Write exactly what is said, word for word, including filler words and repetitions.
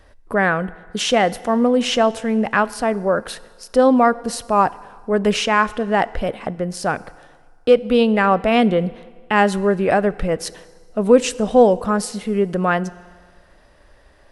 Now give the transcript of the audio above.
ground, the sheds formerly sheltering the outside works still marked the spot where the shaft of that pit had been sunk, it being now abandoned, as were the other pits, of which the whole constituted the mine's